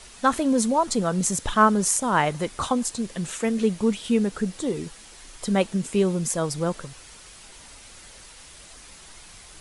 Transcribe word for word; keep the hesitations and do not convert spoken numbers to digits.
Nothing was wanting on Missus Palmer's side that constant and friendly good humour could do to make them feel themselves welcome.